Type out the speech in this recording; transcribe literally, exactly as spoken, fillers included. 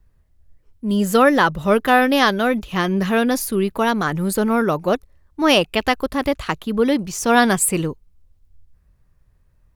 নিজৰ লাভৰ কাৰণে আনৰ ধ্যান ধাৰণা চুৰি কৰা মানুহজনৰ লগত মই একেটা কোঠাতে থাকিবলৈ বিচৰা নাছিলোঁ।